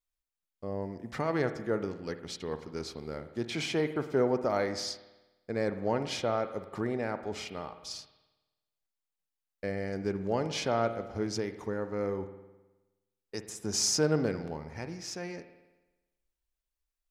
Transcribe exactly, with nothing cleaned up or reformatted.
Um, you probably have to go to the liquor store for this one, though. Get your shaker filled with ice and add one shot of green apple schnapps. And then one shot of Jose Cuervo. It's the cinnamon one. How do you say it?